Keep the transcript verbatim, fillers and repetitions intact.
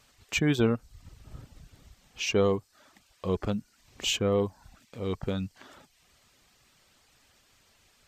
chooser, show, open, show, open,